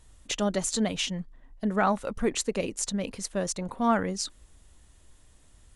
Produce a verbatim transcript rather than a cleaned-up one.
reached our destination, and Ralph approached the gates to make his first inquiries.